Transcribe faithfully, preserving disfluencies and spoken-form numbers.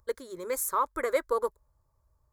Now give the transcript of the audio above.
இனிமே சாப்பிடவே போக